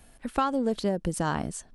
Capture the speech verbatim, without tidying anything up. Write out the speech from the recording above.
Her father lifted up his eyes.